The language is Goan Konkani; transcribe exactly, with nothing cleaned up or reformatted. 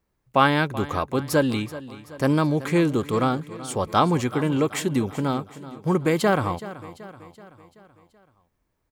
पांयांक दुखापत जाल्ली तेन्ना मुखेल दोतोरान स्वता म्हजेकडेन लक्ष दिवंक ना म्हूण बेजार हांव.